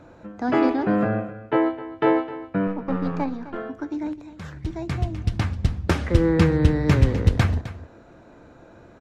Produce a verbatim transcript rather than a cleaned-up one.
どうする？お首痛いよ。お首が痛い。首が痛い。ぐー。